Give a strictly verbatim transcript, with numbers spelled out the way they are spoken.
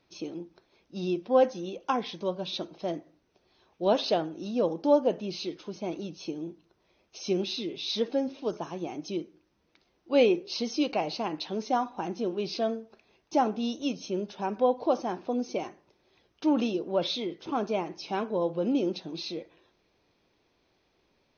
情，已波及二十多个省份。我省已有多个地市出现疫情，形势十分复杂严峻。为持续改善城乡环境卫生，降低疫情传播扩散风险，助力我市创建全国文明城市，